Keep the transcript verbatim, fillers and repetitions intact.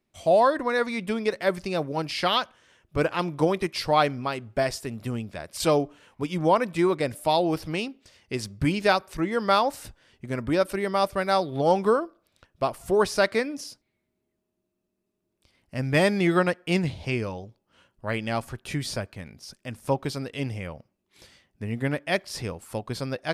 hard whenever you're doing it everything at one shot, but I'm going to try my best in doing that. So what you want to do, again, follow with me, is breathe out through your mouth. You're going to breathe out through your mouth right now longer, about four seconds. And then you're going to inhale right now for two seconds and focus on the inhale. Then you're going to exhale, focus on the